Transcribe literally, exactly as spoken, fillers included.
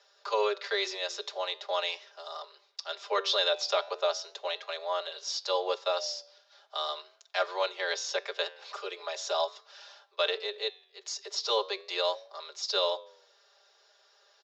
COVID craziness of twenty twenty. Um, unfortunately, that stuck with us in twenty twenty-one, and it's still with us. Um, everyone here is sick of it, including myself. But it, it, it it's it's still a big deal. Um, it's still